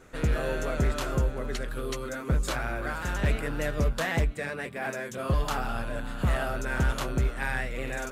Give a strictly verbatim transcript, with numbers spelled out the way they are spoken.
No worries, no worries, I cool, I'm a tired. I can never back down, I gotta go harder. Hell nah, homie, I ain't a